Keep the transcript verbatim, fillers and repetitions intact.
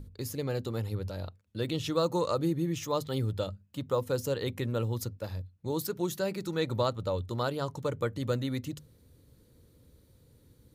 इसलिए मैंने तुम्हें नहीं बताया। लेकिन शिवा को अभी भी विश्वास नहीं होता कि प्रोफेसर एक क्रिमिनल हो सकता है। वो उससे पूछता है कि तुम एक बात बताओ, तुम्हारी आंखों पर पट्टी बंधी हुई थी